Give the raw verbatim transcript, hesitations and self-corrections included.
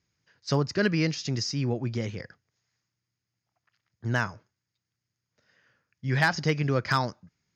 So it's going to be interesting to see what we get here. Now, you have to take into account